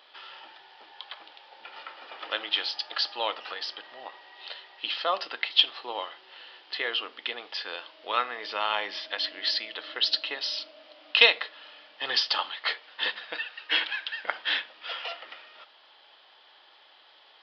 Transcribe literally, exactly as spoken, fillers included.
Let me just explore the place a bit more. He fell to the kitchen floor. Tears were beginning to well in his eyes as he received a first kiss, kick, in his stomach.